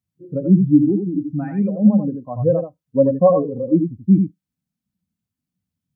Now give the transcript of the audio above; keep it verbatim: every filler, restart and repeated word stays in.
رئيس جيبوتي إسماعيل عمر للقاهرة ولقائه الرئيس السيسي.